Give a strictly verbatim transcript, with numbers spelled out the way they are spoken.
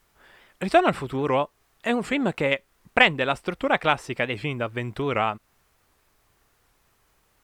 Ritorno al futuro è un film che prende la struttura classica dei film d'avventura